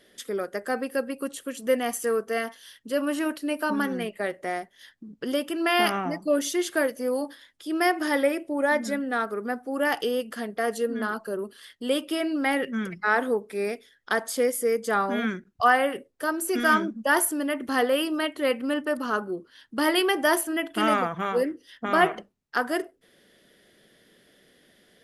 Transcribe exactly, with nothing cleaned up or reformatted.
मुश्किल होता है। कभी कभी कुछ कुछ दिन ऐसे होते हैं जब मुझे उठने का मन हम्म। नहीं करता है, लेकिन मैं मैं हाँ। कोशिश करती हूँ कि मैं भले ही पूरा जिम हम्म। ना करूँ, मैं पूरा एक घंटा जिम हम्म। ना करूँ, लेकिन मैं हम्म। तैयार होके अच्छे से जाऊं, हम्म। और कम से कम हम्म। दस मिनट भले ही मैं ट्रेडमिल पे भागूं, भले ही मैं दस मिनट के लिए हाँ। हाँ। भागूं, बट हाँ। अगर